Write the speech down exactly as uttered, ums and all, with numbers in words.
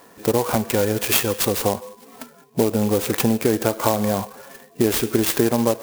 도록 함께하여 주시옵소서. 모든 것을 주님께 의탁하오며 예수 그리스도 이름 받